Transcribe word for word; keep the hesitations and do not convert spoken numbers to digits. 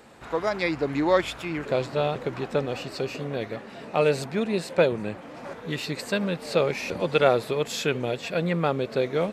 Kochania i do miłości. Każda kobieta nosi coś innego, ale zbiór jest pełny. Jeśli chcemy coś od razu otrzymać, a nie mamy tego,